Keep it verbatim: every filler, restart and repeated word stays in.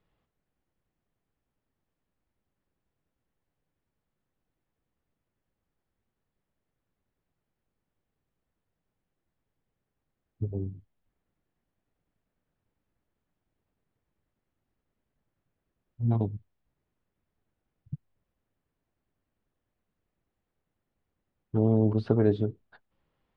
হুম। হুম। হুম, বুঝতে পেরেছি।